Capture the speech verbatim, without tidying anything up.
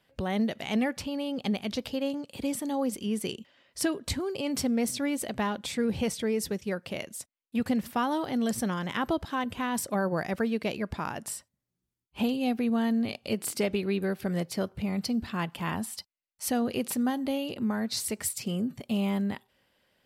blend of entertaining and educating, it isn't always easy. So tune into Mysteries About True Histories with your kids. You can follow and listen on Apple Podcasts or wherever you get your pods. Hey everyone, it's Debbie Reber from the Tilt Parenting Podcast. So it's Monday, March sixteenth, and